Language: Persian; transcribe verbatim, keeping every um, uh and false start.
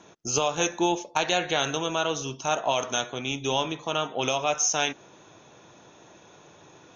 زاهد گفت اگر گندم مرا زودتر آرد نکنی دعا میکنم الاغت سنگ